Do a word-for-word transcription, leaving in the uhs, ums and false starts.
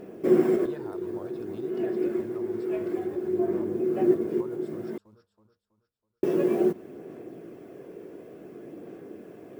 Wir haben heute lediglich die Änderungsanträge angenommen, die volle Zustimmung